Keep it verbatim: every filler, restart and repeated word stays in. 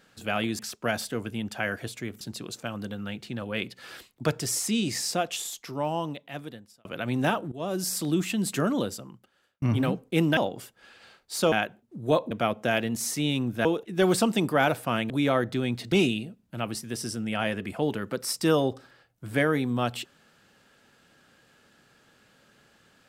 values expressed over the entire history of since it was founded in nineteen oh eight. But to see such strong evidence of it, I mean, that was solutions journalism, mm-hmm. you know, in twelve. So that, what about that and seeing that oh, there was something gratifying we are doing to me, and obviously this is in the eye of the beholder, but still very much